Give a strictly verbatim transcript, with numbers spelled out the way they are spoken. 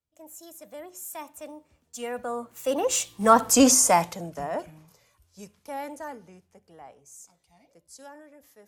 You can see it's a very satin, durable finish. Not too satin though. Okay. You can dilute the glaze. Okay. The two hundred fifty